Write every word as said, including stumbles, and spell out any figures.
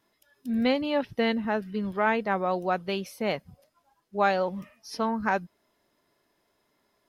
Many of them have been right about what they said, while some have